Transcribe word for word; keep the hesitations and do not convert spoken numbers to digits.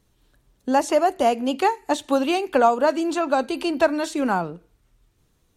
La seva tècnica es podria incloure dins el gòtic internacional.